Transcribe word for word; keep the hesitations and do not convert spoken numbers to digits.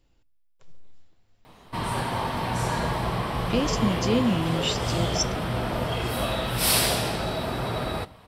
песня день и ночь с текстом